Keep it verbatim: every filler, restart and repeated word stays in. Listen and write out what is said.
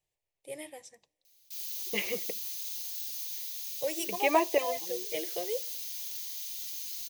Tienes razón. Oye, ¿cómo ¿qué más te gustó? ¿El Hobbit?